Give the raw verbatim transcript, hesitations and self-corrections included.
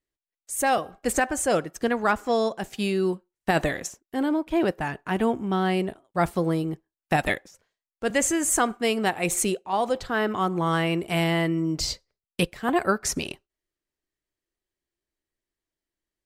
So this episode, it's going to ruffle a few feathers, and I'm okay with that. I don't mind ruffling feathers. But this is something that I see all the time online, and it kind of irks me.